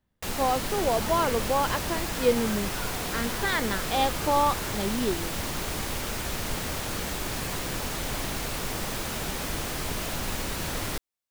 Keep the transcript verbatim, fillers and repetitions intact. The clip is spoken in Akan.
kɔɔso wɔ bɔɔlo bɔ akansie no mu ansa na ɛkɔ na wie.